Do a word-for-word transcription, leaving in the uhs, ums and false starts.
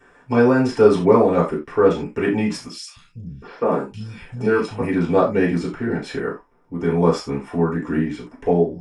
My lens does well enough at present, but it needs the sun. And there's when he does not make his appearance here, within less than four degrees of the pole.